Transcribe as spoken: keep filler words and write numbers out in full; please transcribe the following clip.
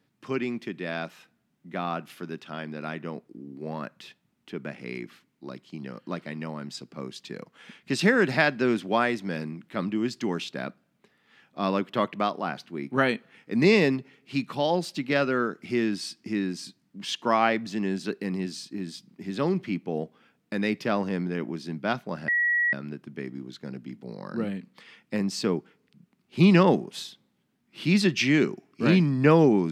putting to death God for the time that I don't want to behave like he know, like I know I'm supposed to. Because Herod had those wise men come to his doorstep, uh, like we talked about last week. Right. And then he calls together his his scribes and his and his his his own people, and they tell him that it was in Bethlehem that the baby was going to be born. Right. And so he knows. He's a Jew. Right. He knows